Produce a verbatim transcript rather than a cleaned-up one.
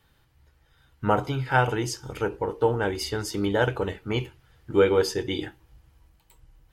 Martin Harris reportó una visión similar con Smith luego ese día.